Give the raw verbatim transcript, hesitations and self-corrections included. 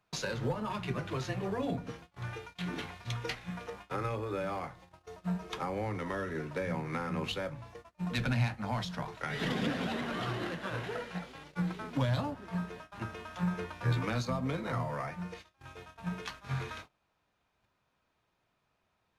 says one occupant to a single room. I know who they are. I warned them earlier today on nine oh seven. Dipping a hat in a horse trough. Right. Well? There's a mess of them in there, all right.